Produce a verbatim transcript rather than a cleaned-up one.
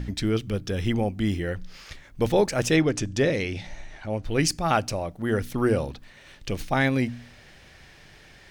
to us, but uh, he won't be here. But folks, I tell you what, today on Police Pod Talk, we are thrilled to finally